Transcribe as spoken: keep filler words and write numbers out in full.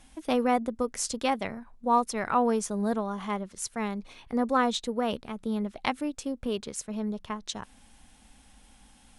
They read the books together, Walter always a little ahead of his friend and obliged to wait at the end of every two pages for him to catch up.